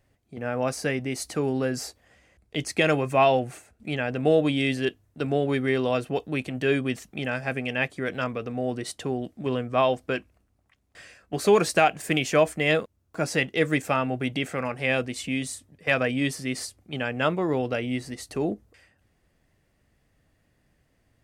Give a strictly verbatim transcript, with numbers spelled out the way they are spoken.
You know, I see this tool as it's going to evolve. You know, the more we use it, the more we realise what we can do with, you know, having an accurate number, the more this tool will evolve. But we'll sort of start to finish off now. Like I said, every farm will be different on how this use, how they use this, you know, number or they use this tool.